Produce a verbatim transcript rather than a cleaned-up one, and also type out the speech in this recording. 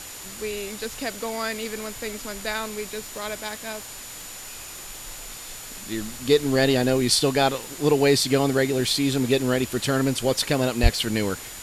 We just kept going. Even when things went down, we just brought it back up. You're getting ready. I know you still got a little ways to go in the regular season. We're getting ready for tournaments. What's coming up next for Newark?